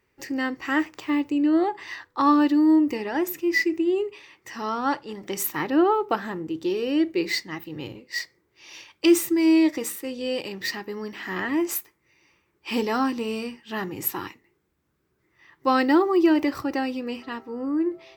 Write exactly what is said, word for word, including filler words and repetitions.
تونم پهن کردین و آروم دراز کشیدین تا این قصه رو با هم دیگه بشنویمش. اسم قصه امشبمون هست هلال رمضان. با نام و یاد خدای مهربون